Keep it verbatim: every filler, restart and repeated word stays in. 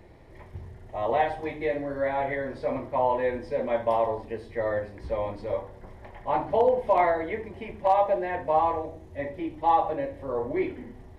Uh, last weekend we were out here and someone called in and said my bottle's discharged and so and so. On cold fire, you can keep popping that bottle and keep popping it for a week.